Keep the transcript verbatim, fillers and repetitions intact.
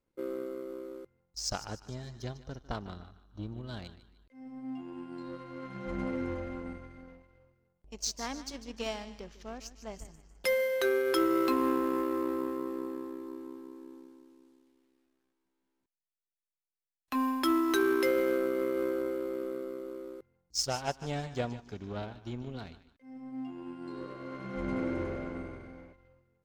Saatnya jam pertama dimulai. It's time to begin the first lesson. Saatnya jam kedua dimulai.